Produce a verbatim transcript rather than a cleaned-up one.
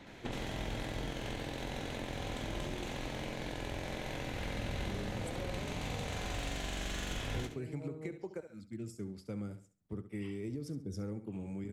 Pero, por ejemplo, ¿qué época de los Beatles te gusta más? Porque ellos empezaron como muy